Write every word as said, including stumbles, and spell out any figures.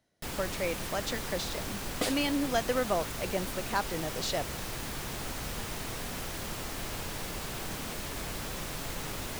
portrayed Fletcher Christian, the man who led the revolt against the captain of the ship.